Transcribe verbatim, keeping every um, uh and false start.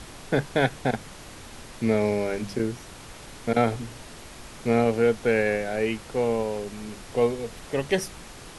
No manches. Ah, no, fíjate, ahí con, con- creo que es.